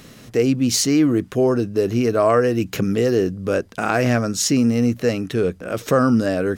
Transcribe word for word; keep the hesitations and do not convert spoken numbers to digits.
The A B C reported that he had already committed, but I haven't seen anything to affirm that or